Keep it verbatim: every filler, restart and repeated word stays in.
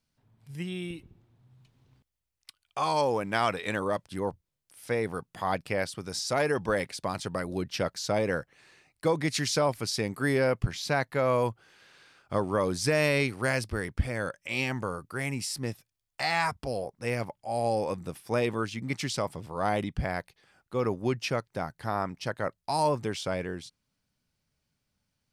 The Oh, and now to interrupt your favorite podcast with a cider break, sponsored by Woodchuck Cider. Go get yourself a sangria, prosecco, a rosé, raspberry pear, amber, Granny Smith apple. They have all of the flavors. You can get yourself a variety pack. Go to woodchuck dot com. Check out all of their ciders.